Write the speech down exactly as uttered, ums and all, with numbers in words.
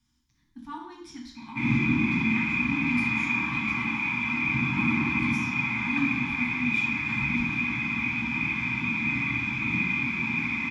The following tips will also